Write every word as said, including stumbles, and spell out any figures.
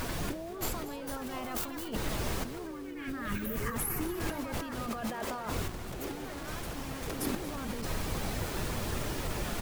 समय लगाएर पनि यो महिनामा हामीले खासै प्रगति नगर्दा त